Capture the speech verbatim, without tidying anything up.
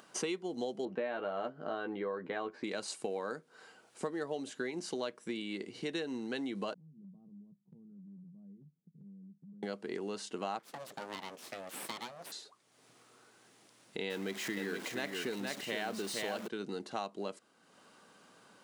Disable mobile data on your Galaxy S four. From your home screen, select the hidden menu button in the bottom left corner of your device, and bring up a list of options. Go ahead and choose settings. And make sure and your make sure connections, your connections tab is selected in the top left.